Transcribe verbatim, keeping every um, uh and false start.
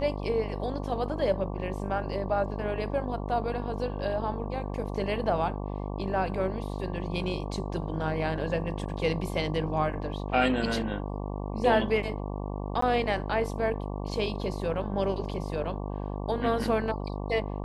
Direkt, eee, onu tavada da yapabilirsin. Ben, eee, bazen öyle yapıyorum. Hatta böyle hazır, eee, hamburger köfteleri de var. İlla görmüşsündür. Yeni çıktı bunlar yani. Özellikle Türkiye'de bir senedir vardır. Aynen İçi aynen. güzel Donuk. bir aynen iceberg şeyi kesiyorum. Marul kesiyorum. Hı Ondan hı. sonra işte